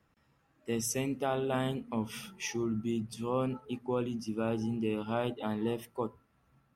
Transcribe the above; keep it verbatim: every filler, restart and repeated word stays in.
The center line of should be drawn equally dividing the right and left court.